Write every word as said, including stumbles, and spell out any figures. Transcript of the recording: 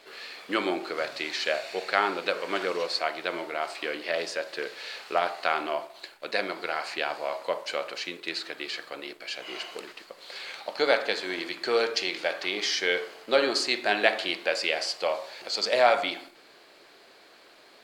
nyomonkövetése okán, a magyarországi demográfiai helyzet láttán a, a demográfiával kapcsolatos intézkedések, a népesedéspolitika. A következő évi költségvetés nagyon szépen leképezi ezt, a, ezt az elvi